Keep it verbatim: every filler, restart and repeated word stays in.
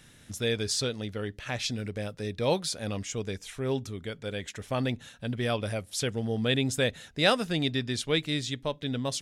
There, they're certainly very passionate about their dogs, and I'm sure they're thrilled to get that extra funding and to be able to have several more meetings there. The other thing you did this week is you popped into Muswellbrook